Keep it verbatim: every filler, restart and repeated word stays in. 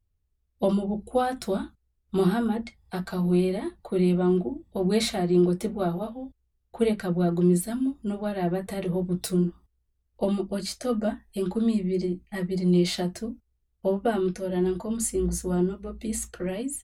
Omu bukwatwa, Muhammad akahwera kureeba ngu obwesharingo tibwahwaho kureka bwagumizamu n'obu araaba atariho butunu. Omu October enkumi ibiri abiri n'eshatu, obu baamutoorana nk'omusinguzi wa Nobel Peace Prize,